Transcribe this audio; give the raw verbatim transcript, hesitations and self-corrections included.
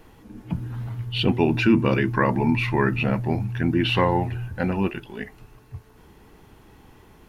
Simple two-body problems, for example, can be solved analytically.